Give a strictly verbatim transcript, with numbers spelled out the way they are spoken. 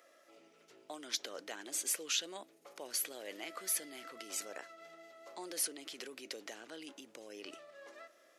Ono što danas slušamo poslao je neko sa nekog izvora. Onda su neki drugi dodavali i bojili.